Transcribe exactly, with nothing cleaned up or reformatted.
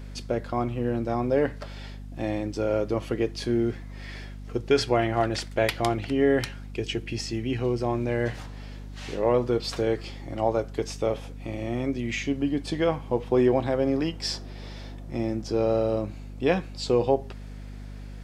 It's back on here and down there. And uh, don't forget to put this wiring harness back on here. Get your P C V hose on there, your oil dipstick, and all that good stuff, and you should be good to go. Hopefully you won't have any leaks. And uh, yeah, so hope